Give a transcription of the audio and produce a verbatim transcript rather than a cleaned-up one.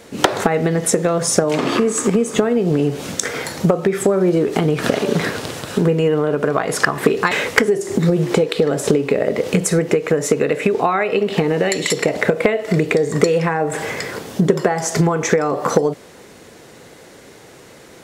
five minutes ago, so he's he's joining me. But before we do anything, we need a little bit of iced coffee because it's ridiculously good. It's ridiculously good. If you are in Canada, you should get Cook It because they have the best Montreal cold